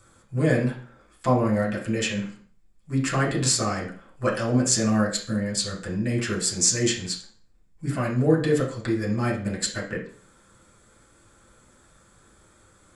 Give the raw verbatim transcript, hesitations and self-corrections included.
When, following our definition, we try to decide what elements in our experience are of the nature of sensations, we find more difficulty than might have been expected.